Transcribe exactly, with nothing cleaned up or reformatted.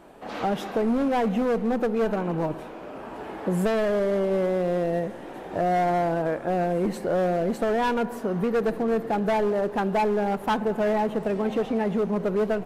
është një nga gjuhët më të vjetra në botë dhe historianët vitet e fundit kanë dalë kanë dalë fakte të reja që tregojnë që është një nga gjuhët më të vjetra